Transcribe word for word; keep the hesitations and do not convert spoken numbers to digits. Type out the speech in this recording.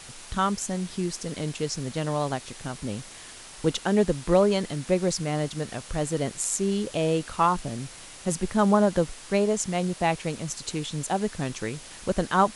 Thomson, Houston interests in the General Electric Company, which under the brilliant and vigorous management of President C A Coffin has become one of the greatest manufacturing institutions of the country, with an output